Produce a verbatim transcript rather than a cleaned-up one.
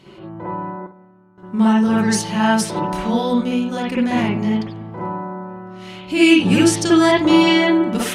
My lover's house would pull me like a magnet. He used to let me in before